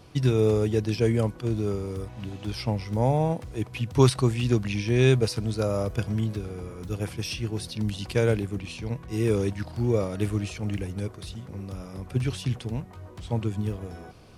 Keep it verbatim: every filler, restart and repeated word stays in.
Il y a déjà eu un peu de, de, de changement. Et puis post-Covid obligé, bah, ça nous a permis de, de réfléchir au style musical, à l'évolution et, euh, et du coup à l'évolution du line-up aussi. On a un peu durci le ton sans devenir euh,